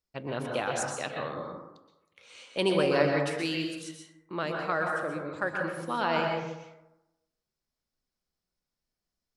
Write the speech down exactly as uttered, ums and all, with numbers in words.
had enough gas to get home. Anyway, I retrieved my car from Park and Fly,